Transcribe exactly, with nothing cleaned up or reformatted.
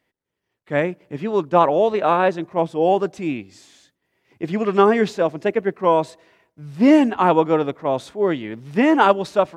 Okay? If you will dot all the I's and cross all the T's, if you will deny yourself and take up your cross, then I will go to the cross for you. Then I will suffer